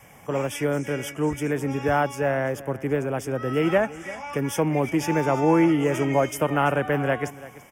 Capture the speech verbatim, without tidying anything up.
Col·laboració entre els clubs i les entitats eh, esportives de la ciutat de Lleida, que en són moltíssimes avui i és un goig tornar a reprendre aquest